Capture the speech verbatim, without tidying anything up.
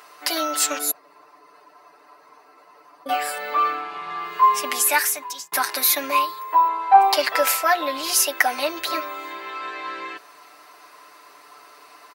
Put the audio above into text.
C'est bizarre cette histoire de sommeil. Quelquefois, le lit c'est quand même bien.